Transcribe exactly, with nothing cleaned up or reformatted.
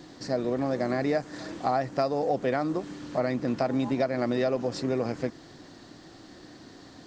El Gobierno de Canarias ha estado operando para intentar mitigar en la medida de lo posible los efectos.